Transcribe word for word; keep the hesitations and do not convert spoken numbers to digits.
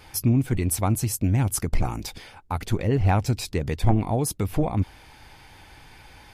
ist nun für den zwanzigsten März geplant. Aktuell härtet der Beton aus, bevor am